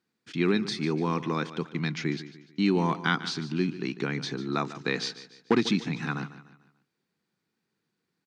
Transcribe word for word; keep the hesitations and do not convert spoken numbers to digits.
If you're into your wildlife documentaries, you are absolutely going to love this. What did you think, Hannah?